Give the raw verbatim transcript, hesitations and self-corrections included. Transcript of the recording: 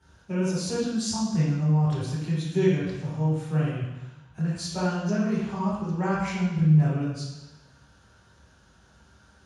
There is a certain something in the waters that gives vigour to the whole frame, and expands every heart with rapture and benevolence.